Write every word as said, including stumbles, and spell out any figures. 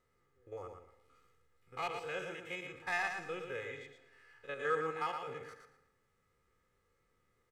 one. The Bible says, and it came to pass in those days that there went out